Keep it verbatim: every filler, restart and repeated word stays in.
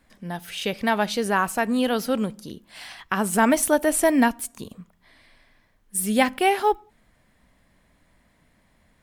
na všechna vaše zásadní rozhodnutí a zamyslete se nad tím, z jakého